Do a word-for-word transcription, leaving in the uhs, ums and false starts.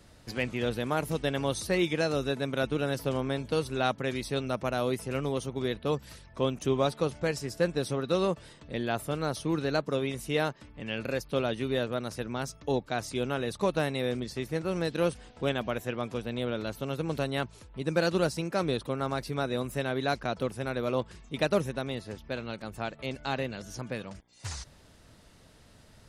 Es veintidós de marzo, tenemos seis grados de temperatura en estos momentos. La previsión da para hoy cielo nuboso cubierto con chubascos persistentes, sobre todo en la zona sur de la provincia. En el resto las lluvias van a ser más ocasionales. Cota de nieve en mil seiscientos metros, pueden aparecer bancos de niebla en las zonas de montaña y temperaturas sin cambios, con una máxima de once en Ávila, catorce en Arévalo y catorce también se esperan alcanzar en Arenas de San Pedro.